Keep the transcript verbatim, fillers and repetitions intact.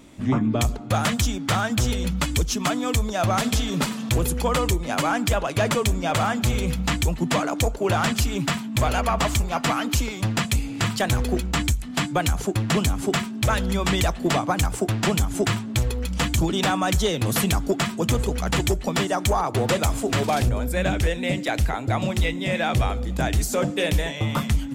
Dream back. Banji, banji, ochimanyo lumya banji, otukolo lumya banji, abayajo lumya banji, onkutwala kokulanchi, balaba bafunya panchi, chanaku, banafu, bunafu, banyomera kuba banafu, bunafu. Tulina majeno sinaku, ochotoka tukukomera gwabo bebafu. Mubano nzera benenja kanga munyenyera bampita lisodene.